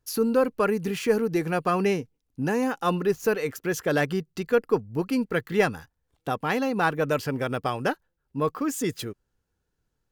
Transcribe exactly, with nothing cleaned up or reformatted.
सुन्दर परिदृश्यहरू देख्न पाउने नयाँ 'अमृतसर एक्सप्रेस'का लागि टिकटको बुकिङ प्रक्रियामा तपाईँलाई मार्गदर्शन गर्न पाउँदा म खुसी छु।